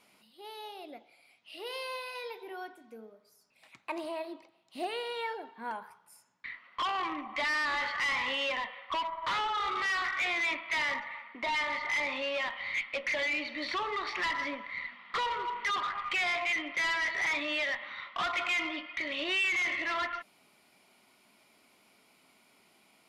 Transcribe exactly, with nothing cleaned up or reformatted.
hele, hele grote doos. En hij riep heel hard. Kom, dames en heren, kom allemaal in mijn tent. Dames en heren, ik zal u iets bijzonders laten zien. Kom toch kijken, dames en heren, wat ik in die hele grote...